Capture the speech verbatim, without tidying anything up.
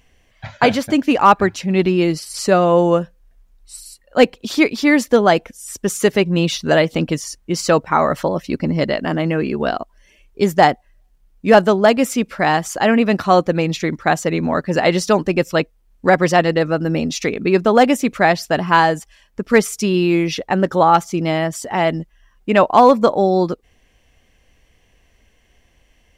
I just think the opportunity is so like here here's the like specific niche that I think is is so powerful if you can hit it, and I know you will, is that you have the legacy press. I don't even call it the mainstream press anymore because I just don't think it's like representative of the mainstream. But you have the legacy press that has the prestige and the glossiness and, you know, all of the old